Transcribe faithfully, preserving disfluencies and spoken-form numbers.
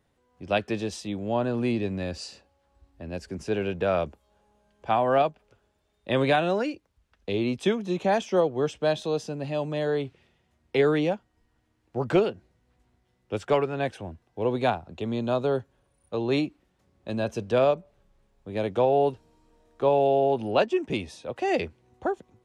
You'd like to just see one elite in this, and that's considered a dub. Power up, and we got an elite. eighty-two, DeCastro. We're specialists in the Hail Mary area. We're good. Let's go to the next one. What do we got? Give me another elite, and that's a dub. We got a gold, gold legend piece. Okay, perfect.